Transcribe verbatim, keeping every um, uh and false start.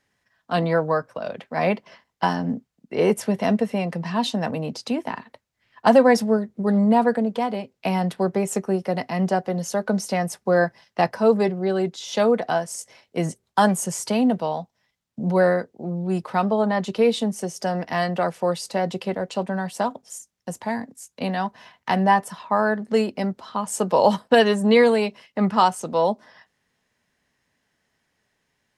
on your workload, right? Um, it's with empathy and compassion that we need to do that. Otherwise, we're we're never going to get it, and we're basically going to end up in a circumstance where that COVID really showed us is unsustainable, where we crumble an education system and are forced to educate our children ourselves as parents, you know, and that's hardly impossible. That is nearly impossible